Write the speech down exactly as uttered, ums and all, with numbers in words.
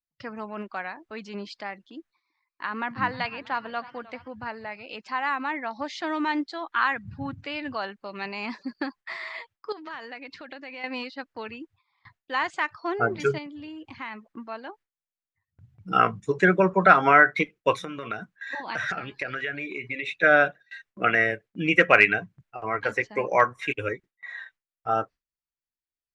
কে ভ্রমণ করা ওই জিনিসটা আরকি। আমার ভাল লাগে বাহ! ট্রাভেলগ পড়তে খুব ভাল লাগে। এছাড়া আমার রহস্য রোমাঞ্চ আর ভূতের গল্প মানে খুব ভাল লাগে। ছোট থেকে আমি এসব পড়ি। প্লাস এখন আর য রিসেন্টলি হ্যাঁ, বলো? আ ভূতের গল্পটা আমার ঠিক পছন্দ না। ও আচ্ছা। আমি কেন জানি এই জিনিসটা মানে নিতে পারি না। আমার কাছে আচ্ছা। একটু অড ফিল হয়। আ